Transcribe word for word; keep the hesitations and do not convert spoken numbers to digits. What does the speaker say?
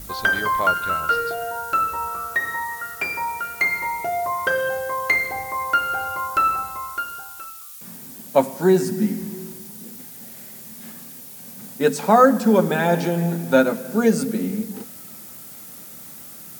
Listen to your podcasts. A frisbee. It's hard to imagine that a frisbee